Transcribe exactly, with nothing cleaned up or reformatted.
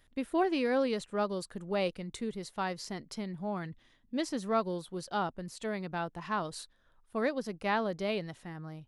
Before the earliest Ruggles could wake and toot his five-cent tin horn, Missus Ruggles was up and stirring about the house, for it was a gala day in the family.